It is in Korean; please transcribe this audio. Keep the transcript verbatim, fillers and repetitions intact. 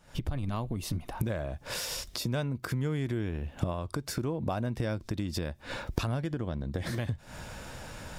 비판이 나오고 있습니다. 네. 지난 금요일을 어, 끝으로 많은 대학들이 이제 방학에 들어갔는데 네.